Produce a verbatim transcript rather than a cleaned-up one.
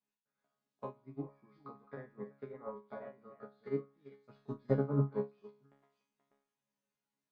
Els dibuixos que els presos feien a les parets del castell es conserven tots.